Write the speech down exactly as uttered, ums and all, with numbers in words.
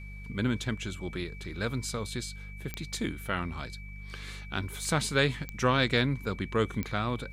Minimum temperatures will be at eleven Celsius, fifty-two Fahrenheit. And for Saturday, dry again. There'll be broken cloud